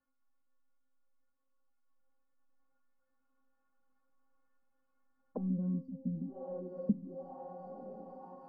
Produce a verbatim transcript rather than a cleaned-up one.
Ben de aynı şekilde.